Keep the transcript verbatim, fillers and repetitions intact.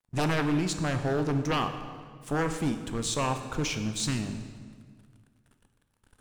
Then I released my hold and dropped, four feet to a soft cushion of sand.